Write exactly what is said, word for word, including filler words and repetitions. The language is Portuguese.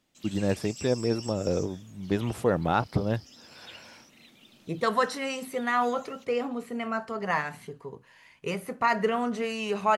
né? Sempre é a mesma, o mesmo formato, né? Então, vou te ensinar outro termo cinematográfico. Esse padrão de